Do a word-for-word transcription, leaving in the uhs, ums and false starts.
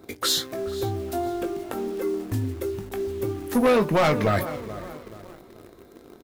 The World Wildlife